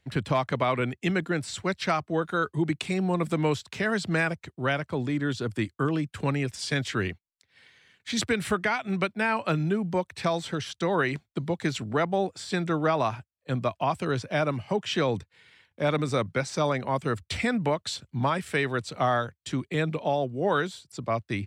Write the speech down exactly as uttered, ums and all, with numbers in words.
to talk about an immigrant sweatshop worker who became one of the most charismatic radical leaders of the early twentieth century. She's been forgotten, but now a new book tells her story. The book is Rebel Cinderella, and the author is Adam Hochschild. Adam is a best-selling author of ten books. My favorites are To End All Wars. It's about the